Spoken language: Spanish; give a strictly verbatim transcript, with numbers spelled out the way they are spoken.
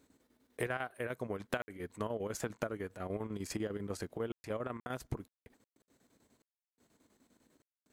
era, era como el target, ¿no? O es el target aún y sigue habiendo secuelas y ahora más porque